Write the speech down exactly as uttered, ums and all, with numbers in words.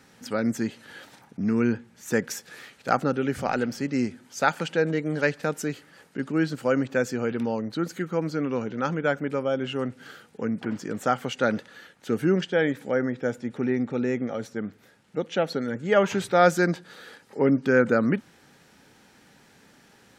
zwanzig null sechs. Ich darf natürlich vor allem Sie, die Sachverständigen, recht herzlich begrüßen. Ich freue mich, dass Sie heute Morgen zu uns gekommen sind oder heute Nachmittag mittlerweile schon und uns Ihren Sachverstand zur Verfügung stellen. Ich freue mich, dass die Kolleginnen und Kollegen aus dem Wirtschafts- und Energieausschuss da sind und äh, der Mit